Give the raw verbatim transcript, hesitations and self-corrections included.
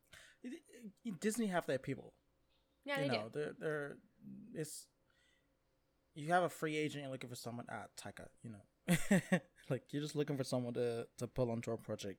Disney have their people. Yeah, you they know, do. They're, they're, it's, you have a free agent, you're looking for someone at Taika, you know. Like, you're just looking for someone to, to pull onto a project.